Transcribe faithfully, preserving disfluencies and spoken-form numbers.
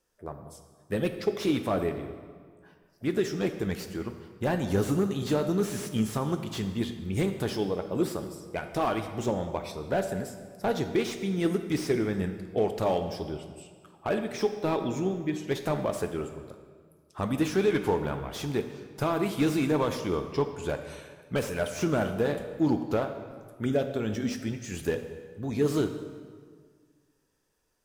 lambası. Demek çok şey ifade ediyor. Bir de şunu eklemek istiyorum. Yani yazının icadını siz insanlık için bir mihenk taşı olarak alırsanız, yani tarih bu zaman başladı derseniz, sadece beş bin yıllık bir serüvenin ortağı olmuş oluyorsunuz. Halbuki çok daha uzun bir süreçten bahsediyoruz burada. Ha bir de şöyle bir problem var. Şimdi tarih yazı ile başlıyor. Çok güzel. Mesela Sümer'de, Uruk'ta milattan önce üç bin üç yüzde bu yazı